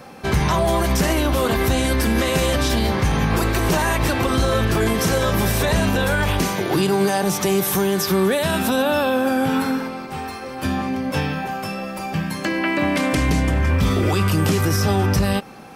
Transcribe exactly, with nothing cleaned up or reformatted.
I wanna tell you what I feel to mention. We could fly a couple of birds of a feather. We don't gotta stay friends forever. We can give this whole town